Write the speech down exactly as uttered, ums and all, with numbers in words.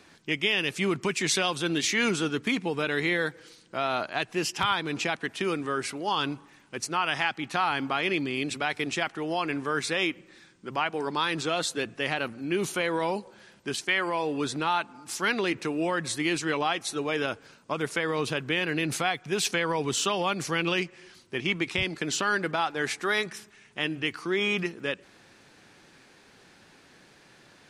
Again, if you would put yourselves in the shoes of the people that are here uh, at this time in chapter two and verse one, it's not a happy time by any means. Back in chapter one and verse eight, the Bible reminds us that they had a new Pharaoh. This Pharaoh was not friendly towards the Israelites the way the other Pharaohs had been. And in fact, this Pharaoh was so unfriendly that he became concerned about their strength and decreed that